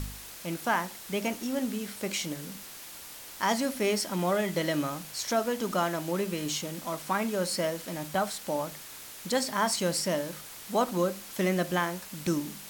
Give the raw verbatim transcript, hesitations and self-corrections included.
In fact, they can even be fictional. As you face a moral dilemma, struggle to garner motivation, or find yourself in a tough spot, just ask yourself, what would fill in the blank do?